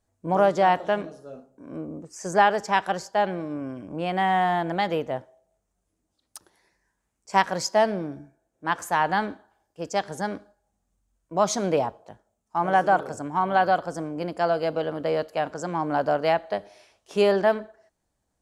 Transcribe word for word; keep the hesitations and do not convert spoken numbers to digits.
murojaatim sizlarni chaqirishdan meni nima deydi? Chaqirishdan maqsadim kecha qizim boshim deyapti. Homilador qizim, homilador qizim, ginekologiya bo'limida yotgan qizim homilador deyapti. Keldim.